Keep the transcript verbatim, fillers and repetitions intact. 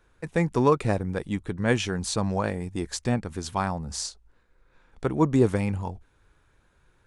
I think to look at him that you could measure in some way the extent of his vileness, but it would be a vain hope.